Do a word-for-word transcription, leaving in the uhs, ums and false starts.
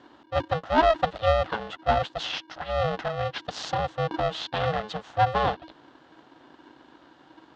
With the growth of incomes grows the strain to reach the self-imposed standards of Vermont.